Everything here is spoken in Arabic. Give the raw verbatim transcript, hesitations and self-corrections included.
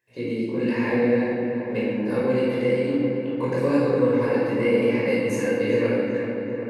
ابتدي كل حاجة من أول ابتدائي. كنت في وقت كنت مرحلة ابتدائي حاليا ثانوي، إيه رأيك؟